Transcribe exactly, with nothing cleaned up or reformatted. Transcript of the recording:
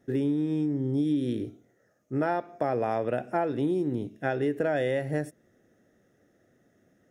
Aline. Na palavra Aline, a letra E